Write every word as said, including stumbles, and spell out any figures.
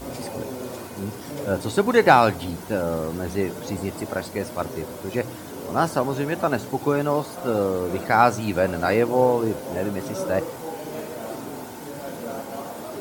Co se bude dál dít mezi příznivci pražské Sparty? Protože ona samozřejmě ta nespokojenost vychází ven najevo, nevím, jestli jste